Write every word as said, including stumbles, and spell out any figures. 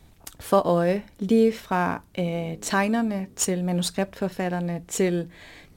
for øje, lige fra øh, tegnerne til manuskriptforfatterne til